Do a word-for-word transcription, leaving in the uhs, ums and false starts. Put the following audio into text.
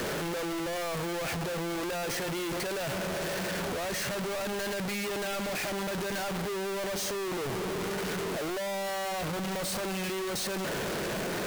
إلا الله وحده لا شريك له وأشهد أن نبينا محمدا عبده ورسوله اللهم صل وسلم